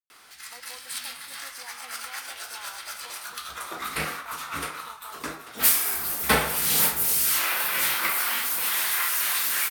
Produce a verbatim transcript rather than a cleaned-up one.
Mae bod yn sensitif i anghenion y braf yn bwysig